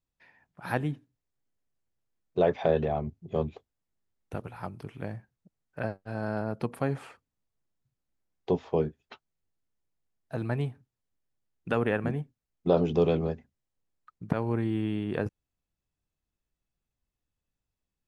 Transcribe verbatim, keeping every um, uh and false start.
حالي. لعيب حالي يا عم، يلا. طب الحمد لله. آه، توب فايف. توب فايف. ألماني. دوري ألماني. لا، مش دوري ألماني. دوري